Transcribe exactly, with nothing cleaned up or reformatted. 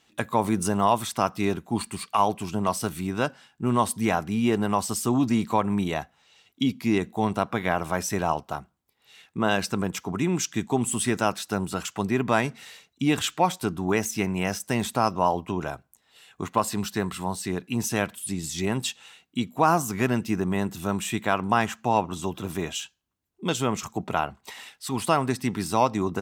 A covid dezanove está a ter custos altos na nossa vida, no nosso dia-a-dia, na nossa saúde e economia, e que a conta a pagar vai ser alta. Mas também descobrimos que, como sociedade, estamos a responder bem e a resposta do S N S tem estado à altura. Os próximos tempos vão ser incertos e exigentes e quase garantidamente vamos ficar mais pobres outra vez. Mas vamos recuperar. Se gostaram deste episódio